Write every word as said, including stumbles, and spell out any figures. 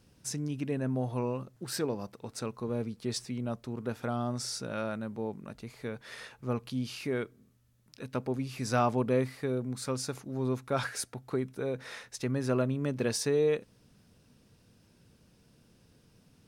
si nikdy nemohl usilovat o celkové vítězství na Tour de France nebo na těch velkých etapových závodech. Musel se v úvozovkách spokojit s těmi zelenými dresy.